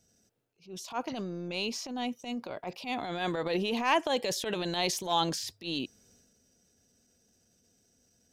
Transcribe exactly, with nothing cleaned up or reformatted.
he was talking to Mason, I think, or I can't remember, but he had like a sort of a nice long speech.